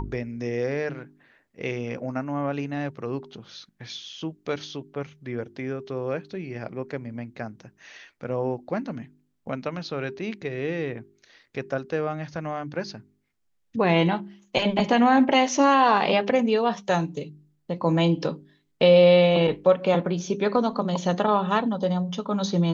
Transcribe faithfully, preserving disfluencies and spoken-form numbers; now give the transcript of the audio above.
vender eh, una nueva línea de productos. Es súper, súper divertido todo esto y es algo que a mí me encanta. Pero cuéntame, cuéntame sobre ti, qué, qué tal te va en esta nueva empresa. Bueno, en esta nueva empresa he aprendido bastante, te comento, Eh, porque al principio cuando comencé a trabajar no tenía mucho conocimiento